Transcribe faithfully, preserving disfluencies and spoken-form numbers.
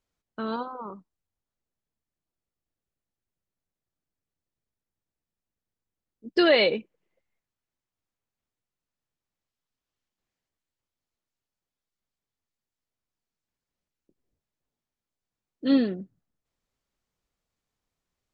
哦，对，嗯